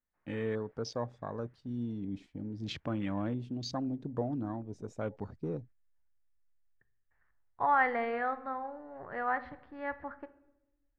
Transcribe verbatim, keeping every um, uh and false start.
É, o pessoal fala que os filmes espanhóis não são muito bons, não. Você sabe por quê? Olha, eu não. Eu acho que é porque